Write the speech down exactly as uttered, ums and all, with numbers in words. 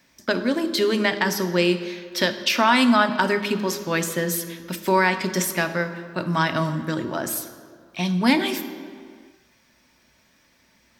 but really doing that as a way to trying on other people's voices before I could discover what my own really was. And when I